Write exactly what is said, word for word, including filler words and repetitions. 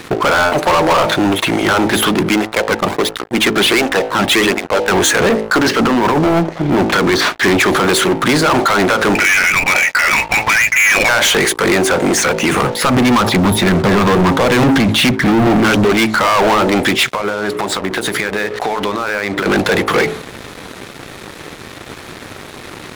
cu care am colaborat în ultimii ani destul de bine, chiar dacă am fost vicepreședinte al C J din partea U S R. Cât despre domnul Robu, nu trebuie să fie niciun fel de surpriză. Am candidat în și experiența administrativă. Stabilim atribuțiile în perioada următoare. În principiu, mi-aș dori ca una din principalele responsabilități să fie de coordonare a implementării proiectului.